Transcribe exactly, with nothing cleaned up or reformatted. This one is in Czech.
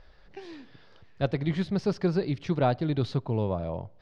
A tak když už jsme se skrze Ivču vrátili do Sokolova, jo,